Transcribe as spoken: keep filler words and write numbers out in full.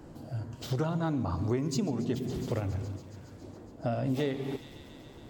불안한 마음, 왠지 모르게 불안한. 어, 이제